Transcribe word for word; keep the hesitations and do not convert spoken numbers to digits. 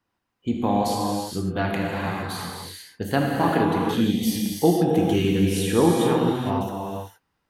He paused, looked back at the house, but then pocketed the keys, opened the gate, and strode down the path